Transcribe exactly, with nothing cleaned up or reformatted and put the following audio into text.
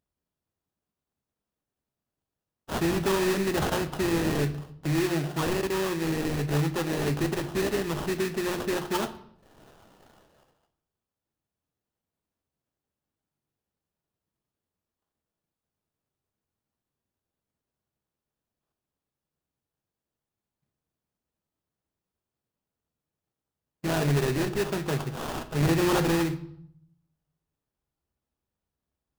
Sí, todo bien, mira, sabes que te vi un juego que me preguntas de qué prefieres, no sé qué quieres hacer ciudad. Claro, mira, yo empiezo entonces. Aquí tengo una pregunta.